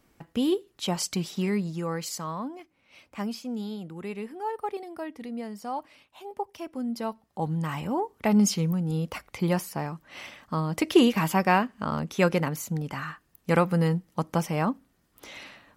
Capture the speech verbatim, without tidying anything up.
happy just to hear your song. 당신이 노래를 흥얼거리는 걸 들으면서 행복해 본 적 없나요? 라는 질문이 딱 들렸어요. 어, 특히 이 가사가 어, 기억에 남습니다. 여러분은 어떠세요?